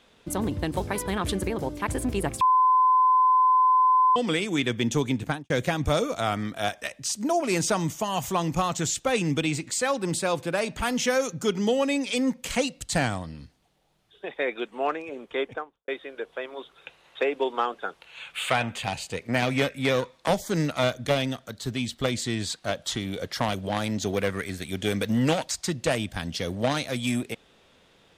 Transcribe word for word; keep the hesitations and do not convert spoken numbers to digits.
It's only. Then full price plan options available. Taxes and fees extra. Normally, we'd have been talking to Pancho Campo. Um, uh, it's normally in some far-flung part of Spain, but he's excelled himself today. Pancho, good morning in Cape Town. Good morning in Cape Town, facing the famous Table Mountain. Fantastic. Now, you're, you're often uh, going to these places uh, to uh, try wines or whatever it is that you're doing, but not today, Pancho. Why are you... In-